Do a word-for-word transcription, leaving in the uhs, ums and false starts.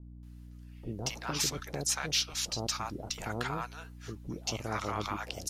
Die Nachfolge der Zeitschrift traten die Akane und die Araragi